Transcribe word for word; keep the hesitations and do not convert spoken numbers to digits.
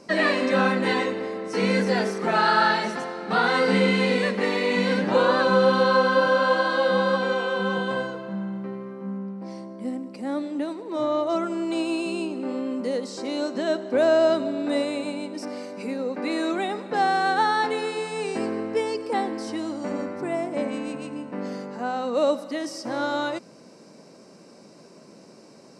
In your name, Jesus Christ, my living hope. Dan come the morning, the shield of promise, He'll be reminding, began to pray, how of the sun.